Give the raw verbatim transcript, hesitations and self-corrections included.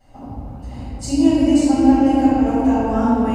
चीनी विदेश मंत्रालय का प्रवक्ता वांग